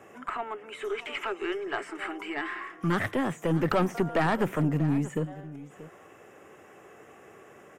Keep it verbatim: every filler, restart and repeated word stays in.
kommen und mich so richtig verwöhnen lassen von dir. Mach das, dann bekommst du Berge von Gemüse.